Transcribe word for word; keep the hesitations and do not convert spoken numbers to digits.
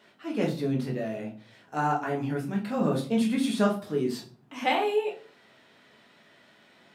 How you guys doing today? Uh, I'm here with my co-host. Introduce yourself, please. Hey!